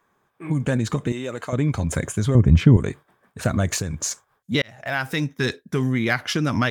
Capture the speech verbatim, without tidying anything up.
Well, then it's got to be a yellow card in context as well, then, surely, if that makes sense. Yeah, and I think that the reaction that